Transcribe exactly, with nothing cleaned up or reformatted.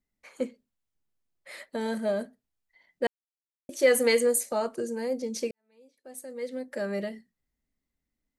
Aham. Tinha as mesmas fotos, né, de antigamente com essa mesma câmera.